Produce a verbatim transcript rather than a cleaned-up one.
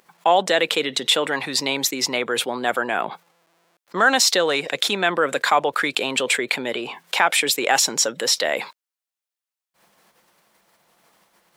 all dedicated to children whose names these neighbors will never know. Myrna Stilley, a key member of the Cobble Creek Angel Tree Committee, captures the essence of this day.